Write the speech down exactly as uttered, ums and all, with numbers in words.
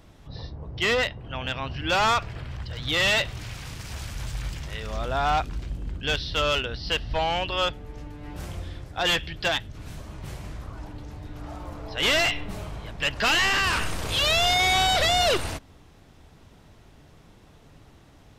Ok, là on est rendu là. Ça y est. Et voilà. Le sol s'effondre. Allez putain. Ça y est. Il y a plein de connards.